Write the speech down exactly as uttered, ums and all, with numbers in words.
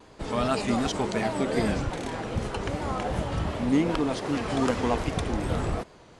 Poi alla fine ho scoperto che unendo la scultura con la pittura